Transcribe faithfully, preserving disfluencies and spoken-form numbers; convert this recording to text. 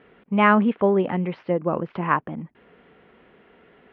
Now he fully understood what was to happen.